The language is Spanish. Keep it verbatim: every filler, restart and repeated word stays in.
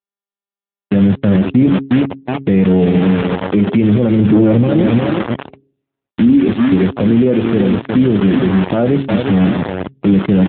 ya no está aquí, pero él tiene solamente una hermana y este, los familiares, pero los tíos de, de mi padre, pues, no, le queda